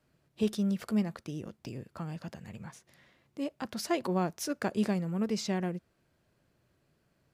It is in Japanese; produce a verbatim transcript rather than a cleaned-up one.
平均に含めなくていいよっていう考え方になります。で、あと最後は通貨以外のもので支払う